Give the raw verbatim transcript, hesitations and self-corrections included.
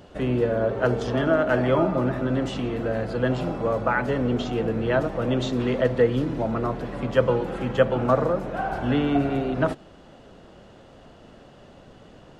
في الجنينة اليوم ونحن نمشي إلى زلنجي وبعدين نمشي إلى النيالة ونمشي لأدايين ومناطق في جبل في جبل مرة لنفس